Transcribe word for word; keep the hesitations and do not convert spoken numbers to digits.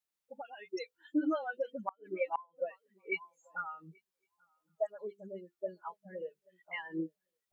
What I do. It's not like it doesn't bother me at all, but it's um, definitely something that's been an alternative. And